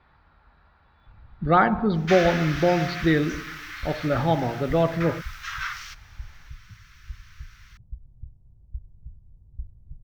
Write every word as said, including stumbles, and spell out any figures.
Bryant was born in Bondsdale, Oklahoma, the daughter of